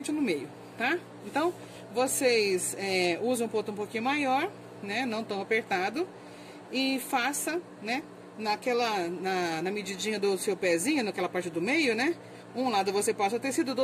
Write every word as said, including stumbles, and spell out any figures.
no meio, tá? Então, vocês é, usam um ponto um pouquinho maior, né? Não tão apertado. E faça, né? Naquela, na, na medidinha do seu pezinho, naquela parte do meio, né? Um lado você passa o tecido, do